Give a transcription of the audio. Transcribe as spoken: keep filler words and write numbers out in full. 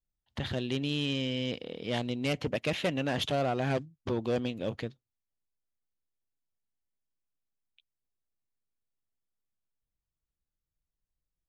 تخليني يعني ان هي تبقى كافية ان انا اشتغل عليها بروجرامينج او كده.